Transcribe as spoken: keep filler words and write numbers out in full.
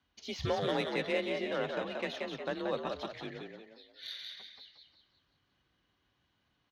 investissements ont été réalisés dans la fabrication de panneaux à particules.